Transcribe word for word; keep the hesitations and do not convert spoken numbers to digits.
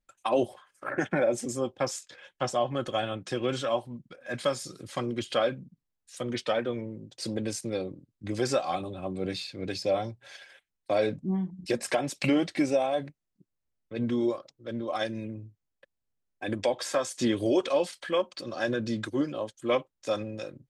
Auch. Also, so passt passt auch mit rein und theoretisch auch etwas von Gestalt von Gestaltung zumindest 'ne gewisse Ahnung haben, würde ich würde ich sagen. Weil Mhm. jetzt ganz blöd gesagt, wenn du wenn du ein eine Box hast, die rot aufploppt und eine, die grün aufploppt, dann, äh